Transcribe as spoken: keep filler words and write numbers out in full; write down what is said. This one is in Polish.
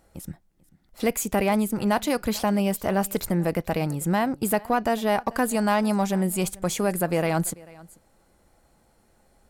Fleksitarianizm inaczej określany jest elastycznym wegetarianizmem i zakłada, że okazjonalnie możemy zjeść posiłek zawierający